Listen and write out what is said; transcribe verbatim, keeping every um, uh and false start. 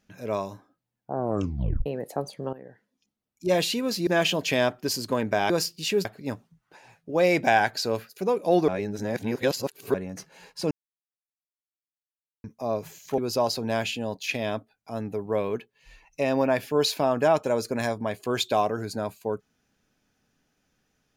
at all. Name, it sounds familiar. Yeah, she was a national champ. This is going back. She was, she was you know, way back. So for the older audience, so uh, she was also national champ on the road. And when I first found out that I was going to have my first daughter, who's now fourteen,